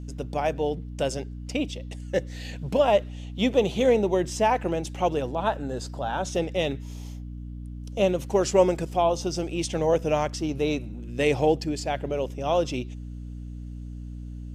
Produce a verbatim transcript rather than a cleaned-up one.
The Bible doesn't teach it. But you've been hearing the word sacraments probably a lot in this class, and and and of course Roman Catholicism, Eastern Orthodoxy, they they hold to a sacramental theology.